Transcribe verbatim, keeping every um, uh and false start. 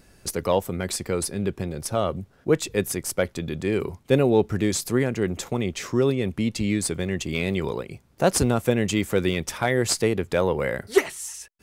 the Gulf of Mexico's independence hub, which it's expected to do, then it will produce three hundred twenty trillion B T Us of energy annually. That's enough energy for the entire state of Delaware. Yes!